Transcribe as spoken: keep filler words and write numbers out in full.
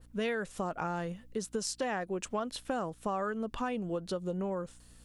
There, thought I, is the stag which once fell far in the pine woods of the north.